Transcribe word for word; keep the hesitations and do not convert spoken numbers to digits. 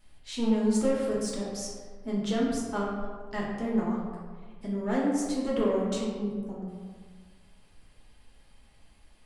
She knows their footsteps and jumps up at their knock and runs to the door to meet them.